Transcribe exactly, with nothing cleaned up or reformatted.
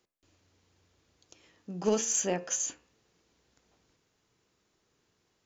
го секс